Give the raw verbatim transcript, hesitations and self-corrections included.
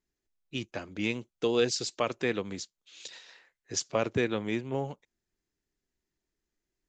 Y también todo eso es parte de lo mismo. Es parte de lo mismo.